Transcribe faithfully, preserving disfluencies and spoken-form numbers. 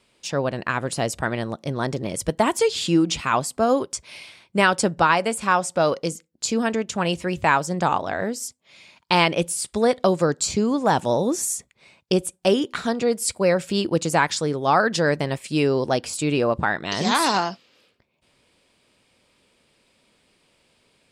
sure what an average size apartment in, in London is, but that's a huge houseboat. Now, to buy this houseboat is two hundred twenty-three thousand dollars, and it's split over two levels. It's eight hundred square feet, which is actually larger than a few like studio apartments. Yeah.